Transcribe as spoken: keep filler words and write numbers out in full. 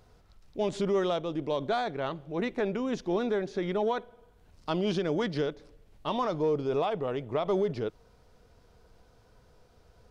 wants to do a reliability block diagram, what he can do is go in there and say, you know what, I'm using a widget. I'm going to go to the library, grab a widget,